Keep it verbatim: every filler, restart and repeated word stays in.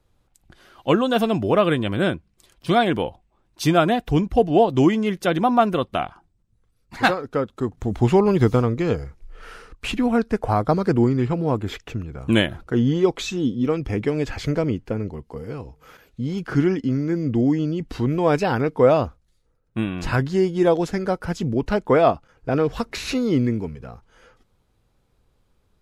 언론에서는 뭐라 그랬냐면은 중앙일보 지난해 돈 퍼부어 노인 일자리만 만들었다. 그러니까 그 보수 언론이 대단한 게 필요할 때 과감하게 노인을 혐오하게 시킵니다. 네. 그러니까 이 역시 이런 배경에 자신감이 있다는 걸 거예요. 이 글을 읽는 노인이 분노하지 않을 거야. 음. 자기 얘기라고 생각하지 못할 거야. 라는 확신이 있는 겁니다.